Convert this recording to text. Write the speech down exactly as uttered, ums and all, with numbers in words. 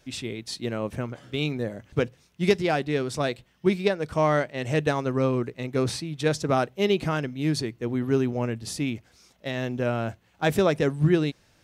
appreciates, you know, of him being there. But you get the idea. It was like we could get in the car and head down the road and go see just about any kind of music that we really wanted to see. And uh, I feel like that really